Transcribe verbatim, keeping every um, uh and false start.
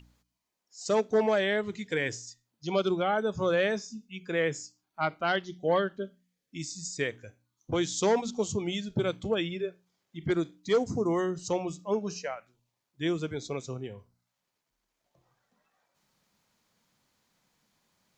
São como a erva que cresce. De madrugada floresce e cresce, à tarde corta e se seca. Pois somos consumidos pela tua ira e pelo teu furor somos angustiados. Deus abençoe nossa reunião.